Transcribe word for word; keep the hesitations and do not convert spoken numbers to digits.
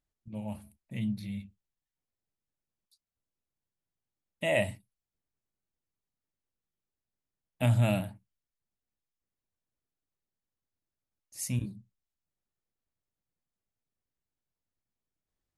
Não, entendi. É, aham, sim.